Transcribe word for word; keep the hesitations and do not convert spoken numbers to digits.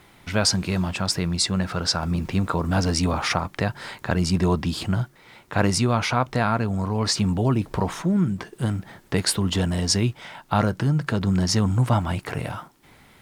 Aș vrea să încheiem această emisiune fără să amintim că urmează ziua a șaptea, care e zi de odihnă, care ziua a șaptea are un rol simbolic profund în textul Genezei, arătând că Dumnezeu nu va mai crea.